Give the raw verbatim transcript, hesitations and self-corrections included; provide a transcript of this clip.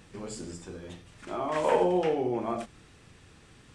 What's this today? No, not